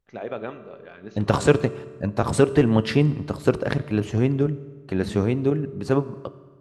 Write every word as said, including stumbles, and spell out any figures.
لعيبه جامده يعني لسه انت خسرت، معاهم. انت خسرت الماتشين، انت خسرت اخر كلاسيوهين دول، كلاسيوهين دول بسبب